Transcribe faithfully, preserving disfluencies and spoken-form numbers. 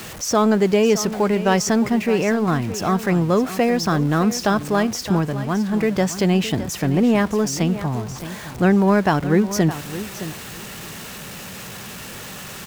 Song of the Day is supported by Sun Country Airlines, offering low fares on non-stop flights to more than one hundred destinations from Minneapolis, Saint Paul. Learn more about routes and